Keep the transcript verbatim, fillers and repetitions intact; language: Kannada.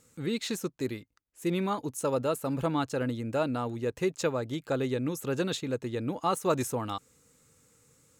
ವೀಕ್ಷಿಸುತ್ತಿರಿ, ಸಿನಿಮಾ ಉತ್ಸವದ ಸಂಭ್ರಮಾಚರಣೆಯಿಂದ ನಾವು ಯಥೇಚ್ಛವಾಗಿ ಕಲೆಯನ್ನು ಸೃಜನಶೀಲತೆಯನ್ನು ಆಸ್ವಾದಿಸೋಣ.